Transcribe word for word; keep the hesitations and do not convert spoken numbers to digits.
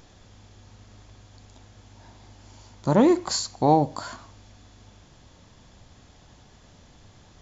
прыг скок